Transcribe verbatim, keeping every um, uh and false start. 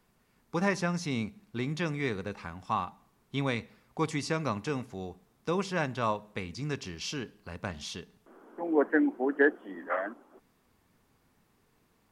不太相信林郑月娥的谈话，因为过去香港政府都是按照北京的指示来办事。中国政府这几年